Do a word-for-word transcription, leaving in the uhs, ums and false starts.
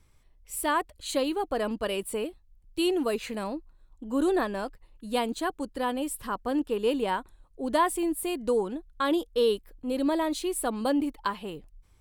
सात शैव परंपरेचे, तीन वैष्णव, गुरु नानक यांच्या पुत्राने स्थापन केलेल्या उदासींचे दोन आणि एक निर्मलांशी संबंधित आहे.